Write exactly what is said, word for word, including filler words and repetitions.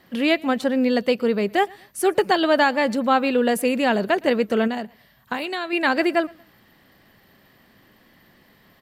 ரியக் மச்சரின் இல்லத்தை குறிவைத்து சுட்டுத் தள்ளுவதாக ஜூபாவில் உள்ள செய்தியாளர்கள் தெரிவித்துள்ளனர். ஐநாவின் அகதிகள்